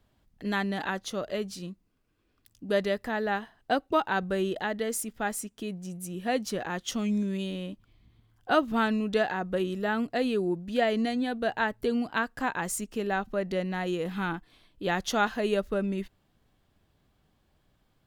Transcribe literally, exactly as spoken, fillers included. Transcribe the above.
nane atsyɔ edzi. Gbe ɖeka la, ekpɔ abeyi aɖe si ƒe asike didi hedze atsyɔ̃ nyuie. Eʋã nu ɖe abeyi la ŋu eye wòbiae nenye be ate ŋu aka asike la ƒe ɖe na ye hã yeatsɔ axe yeƒe me.